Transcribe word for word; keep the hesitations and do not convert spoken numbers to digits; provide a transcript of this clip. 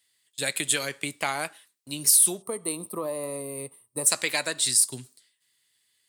Já que o J Y P tá em super dentro é, dessa pegada disco.